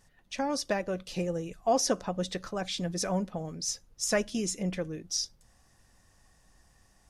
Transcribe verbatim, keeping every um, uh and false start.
Charles Bagot Cayley also published a collection of his own poems, Psyche's Interludes.